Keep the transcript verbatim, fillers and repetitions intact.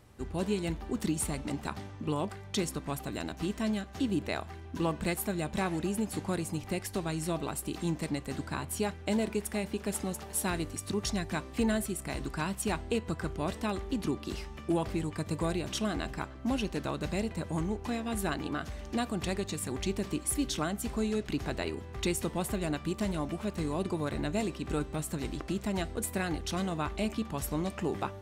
Podijeljen u tri segmenta. Blog, često postavljana pitanja i video. Blog predstavlja pravu riznicu korisnih tekstova iz oblasti internet edukacija, energetska efikasnost, savjeti stručnjaka, finansijska edukacija, E P K portal i drugih. U okviru kategorija članaka možete da odaberete onu koja vas zanima, nakon čega će se učitati svi članci koji joj pripadaju. Često postavljana pitanja obuhvataju odgovore na veliki broj postavljenih pitanja od strane članova E K I poslovnog kluba.